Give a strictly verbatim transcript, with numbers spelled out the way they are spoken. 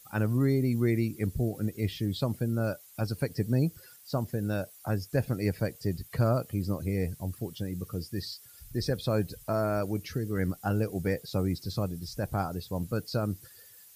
and a really, really important issue, something that has affected me, something that has definitely affected Kirk. He's not here, unfortunately, because this this episode uh, would trigger him a little bit, so he's decided to step out of this one. But um,